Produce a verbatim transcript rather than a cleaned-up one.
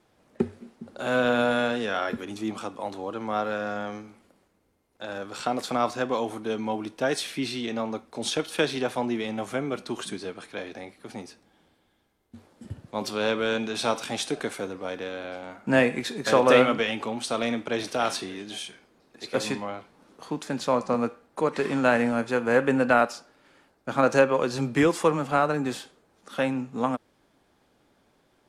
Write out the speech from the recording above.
Uh, ja, ik weet niet wie hem gaat beantwoorden, maar uh, uh, we gaan het vanavond hebben over de mobiliteitsvisie en dan de conceptversie daarvan die we in november toegestuurd hebben gekregen, denk ik, of niet? Want we hebben, er zaten geen stukken verder bij de, nee, ik, ik zal, de themabijeenkomst, alleen een presentatie. Dus ik als heb je maar... het goed vindt, zal ik dan een korte inleiding even zeggen. We hebben inderdaad, we gaan het hebben, het is een beeldvorming vergadering, dus geen lange...